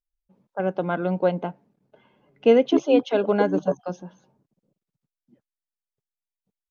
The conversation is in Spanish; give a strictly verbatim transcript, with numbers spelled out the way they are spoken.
Para tomarlo en cuenta. Que de hecho sí he hecho algunas de esas cosas.